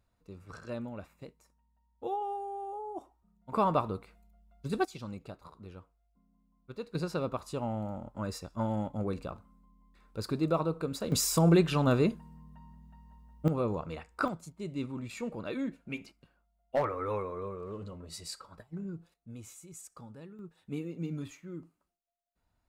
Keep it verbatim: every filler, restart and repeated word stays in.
C'était vraiment la fête. Oh! Encore un Bardock. Je sais pas si j'en ai quatre déjà. Peut-être que ça, ça va partir en, en S R, en, en wildcard. Parce que des Bardock comme ça, il me semblait que j'en avais. On va voir. Mais la quantité d'évolution qu'on a eue, mais... Oh là là là là là, non mais c'est scandaleux. Mais c'est scandaleux. Mais, mais, mais monsieur...